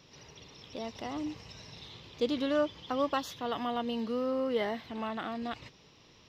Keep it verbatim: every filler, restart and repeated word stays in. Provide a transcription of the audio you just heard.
ya kan. Jadi dulu aku pas kalau malam minggu ya sama anak-anak